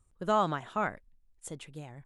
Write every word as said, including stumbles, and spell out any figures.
With all my heart, said Tregear.